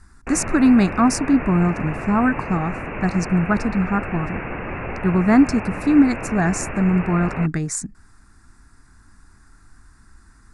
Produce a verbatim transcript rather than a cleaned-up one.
This pudding may also be boiled in a flour cloth that has been wetted in hot water. It will then take a few minutes less than when boiled in a basin.